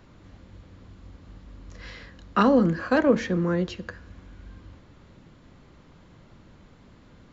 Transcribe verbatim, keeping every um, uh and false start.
alan хороший мальчик